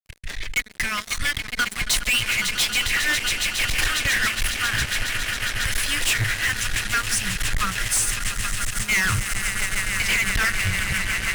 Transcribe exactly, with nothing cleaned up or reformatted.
Now, it had darkened,